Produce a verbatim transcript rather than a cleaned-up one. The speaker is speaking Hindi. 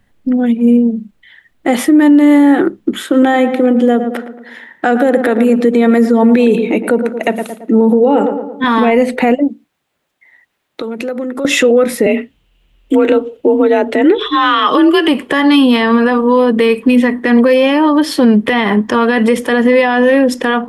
वही। ऐसे मैंने सुना है कि मतलब अगर कभी दुनिया में ज़ॉम्बी एक एप वो हुआ, हाँ। वायरस फैले, तो मतलब उनको शोर से वो लोग वो हो जाते हैं ना। हाँ, उनको दिखता नहीं है, मतलब वो देख नहीं सकते, उनको ये है वो बस सुनते हैं, तो अगर जिस तरह से भी आवाज आई उस तरफ